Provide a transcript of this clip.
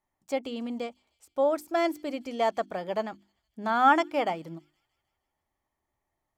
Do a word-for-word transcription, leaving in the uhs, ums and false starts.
ടീമിൻറെ sportsman spirit ഇല്ലാത്ത പ്രകടനം നാണക്കേടായിരുന്നു.